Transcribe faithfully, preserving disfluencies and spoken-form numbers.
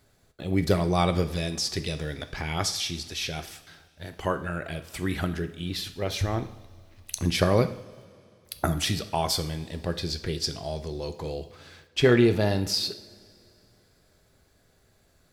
And we've done a lot of events together in the past. She's the chef and partner at three hundred East Restaurant in Charlotte. Um, she's awesome and, and participates in all the local charity events.